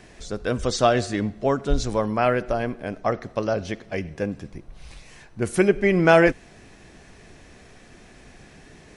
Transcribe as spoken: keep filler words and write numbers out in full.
that emphasize the importance of our maritime and archipelagic identity. The Philippine Maritime